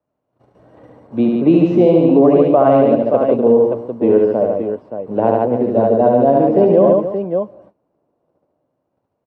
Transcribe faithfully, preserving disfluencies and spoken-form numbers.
Be pleasing, glorifying, and acceptable to your sight. Lahat ng pinagdadala namin sa inyo,